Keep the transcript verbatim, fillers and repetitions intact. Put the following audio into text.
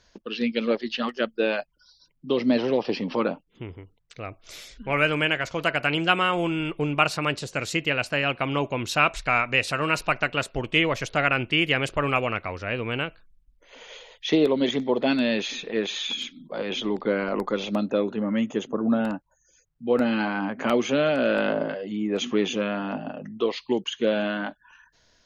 el president que ens va fitxar al cap de dos mesos el fessin fora. Mm-hmm. Clar. Molt bé, Domènec, escolta, que tenim demà un, un Barça-Manchester City a l'estadi del Camp Nou, com saps, que bé, serà un espectacle esportiu, això està garantit, i a més per una bona causa, eh, Domènec? Sí, el més important és, és, és el que, el que s'esmenta últimament, que és per una bona causa, eh, i després eh, dos clubs que